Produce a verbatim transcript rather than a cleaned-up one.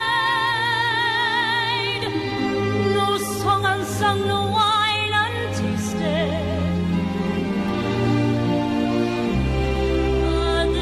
No song unsung, no wine untasted.